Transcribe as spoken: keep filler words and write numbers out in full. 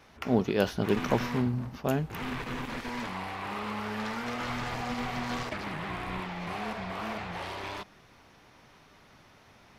Oh, die ersten Regentropfen fallen.